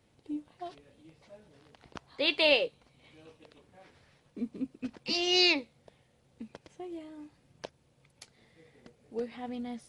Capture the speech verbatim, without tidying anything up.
Titik. So yeah, we're having a